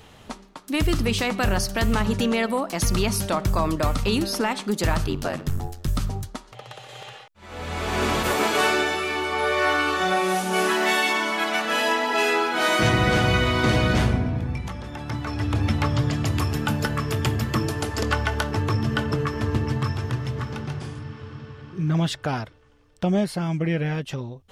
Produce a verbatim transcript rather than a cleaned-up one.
વિવિધ વિષય પર રસપ્રદ માહિતી મેળવો SBS dot com dot AU slash Gujarati પર. નમસ્કાર, તમે સાંભળી રહ્યા છો